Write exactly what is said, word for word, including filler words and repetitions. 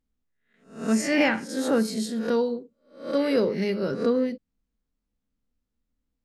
我是两只手其实都都有那个都